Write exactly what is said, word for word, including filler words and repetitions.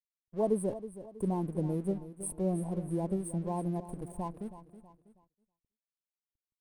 What is it? Demanded the Major, spurring ahead of the others and riding up to the tracker.